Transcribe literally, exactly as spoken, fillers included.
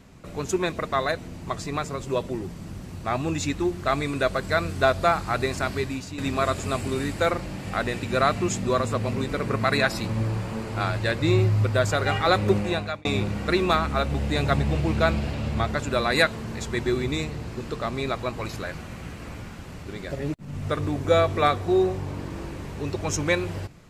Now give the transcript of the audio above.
Konsumen Pertalite maksimal seratus dua puluh. Namun di situ kami mendapatkan data ada yang sampai diisi lima ratus enam puluh liter, ada yang tiga ratus, dua ratus delapan puluh liter, bervariasi. Nah, jadi berdasarkan alat bukti yang kami terima, alat bukti yang kami kumpulkan, maka sudah layak S P B U ini untuk kami lakukan polisi lain. Demikian. Terduga pelaku untuk konsumen